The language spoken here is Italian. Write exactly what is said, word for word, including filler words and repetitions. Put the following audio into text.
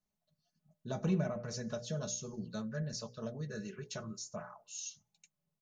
La prima rappresentazione assoluta avvenne sotto la guida di Richard Strauss.